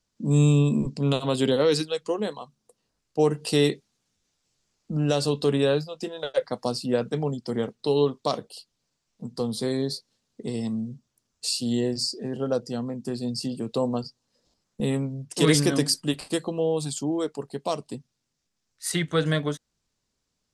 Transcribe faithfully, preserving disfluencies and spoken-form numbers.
Mm, la mayoría de veces no hay problema, porque las autoridades no tienen la capacidad de monitorear todo el parque. Entonces, em, sí es, es relativamente sencillo, Tomás. Em, Uy, ¿quieres que te no. explique cómo se sube, por qué parte? Sí, pues me gusta.